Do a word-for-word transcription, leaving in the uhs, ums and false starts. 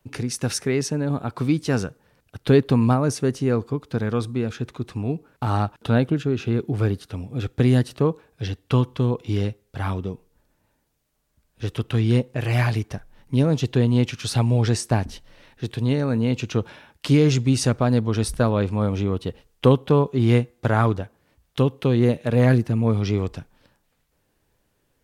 Krista vzkrieseného ako víťaza. A to je to malé svetielko, ktoré rozbíja všetku tmu a to najkľúčovejšie je uveriť tomu, že prijať to, že toto je pravdou. Že toto je realita. Nielen, že to je niečo, čo sa môže stať. Že to nie je len niečo, čo kiež by sa, Pane Bože, stalo aj v mojom živote. Toto je pravda. Toto je realita môjho života.